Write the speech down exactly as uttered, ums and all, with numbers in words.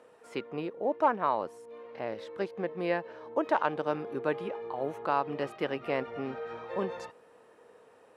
Sydney Opernhaus. Er spricht mit mir unter anderem über die Aufgaben des Dirigenten und